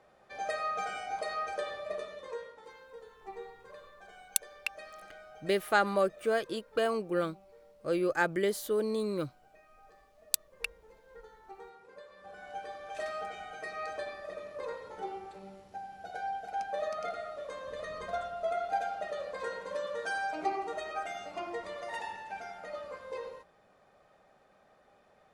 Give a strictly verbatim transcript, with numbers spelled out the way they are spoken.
Befamotio ikpenglan oyo ableso niyan.